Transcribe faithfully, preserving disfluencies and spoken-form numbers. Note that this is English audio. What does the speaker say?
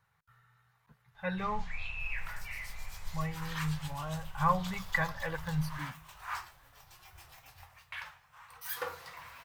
Hello, my name is Mohan. How big can elephants be?